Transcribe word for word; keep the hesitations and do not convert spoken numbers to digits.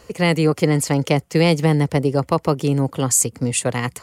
Rádió kilencvenkettő egy, benne pedig a Papagéno klasszik műsorát